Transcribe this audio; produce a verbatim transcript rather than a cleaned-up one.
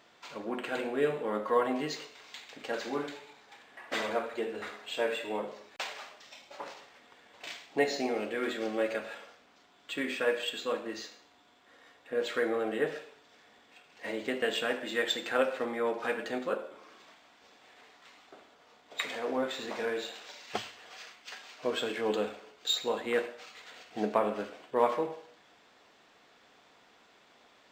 a wood cutting wheel or a grinding disc that cuts wood, and will help you get the shapes you want. Next thing you want to do is you want to make up two shapes just like this. And a three millimeter F. How you get that shape is you actually cut it from your paper template. So how it works is it goes, also drilled a slot here in the butt of the rifle.